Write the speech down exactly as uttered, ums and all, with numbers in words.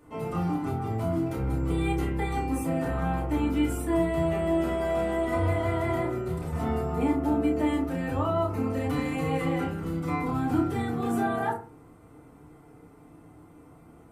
Teve tempo, será, tem de ser. Tempo me temperou com dever. Quando o tempo usará.